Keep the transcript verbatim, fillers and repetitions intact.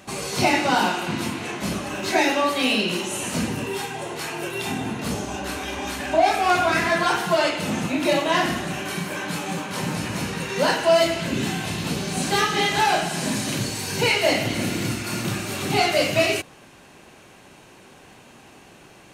Step up, treble knees. Four more, find our left foot. You feel that? Left foot. Stop it up. Pivot. Pivot. Base.